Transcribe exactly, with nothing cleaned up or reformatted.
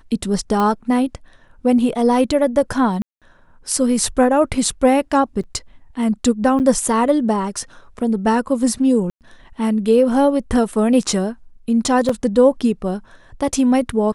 It was dark night when he alighted at the khan, so he spread out his prayer carpet and took down the saddlebags from the back of his mule and gave her with her furniture in charge of the doorkeeper that he might walk